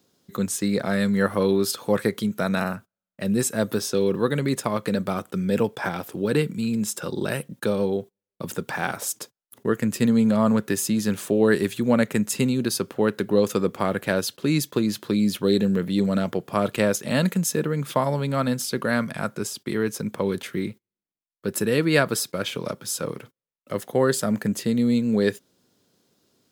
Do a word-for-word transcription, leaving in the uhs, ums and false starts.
Frequency. I am your host, Jorge Quintana. And this episode, we're going to be talking about the middle path, what it means to let go of the past. We're continuing on with this season four. If you want to continue to support the growth of the podcast, please, please, please rate and review on Apple Podcasts and considering following on Instagram at The Spirits and Poetry. But today we have a special episode. Of course, I'm continuing with